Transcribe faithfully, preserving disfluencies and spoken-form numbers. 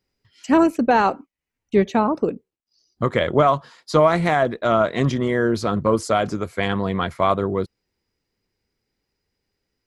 Tell us about your childhood. Okay. Well, so I had uh, engineers on both sides of the family. My father was